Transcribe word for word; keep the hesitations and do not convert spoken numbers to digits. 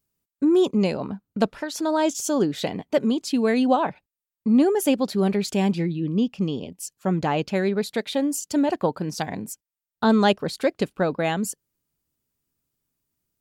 Meet Noom, the personalized solution that meets you where you are. Noom is able to understand your unique needs, from dietary restrictions to medical concerns. Unlike restrictive programs,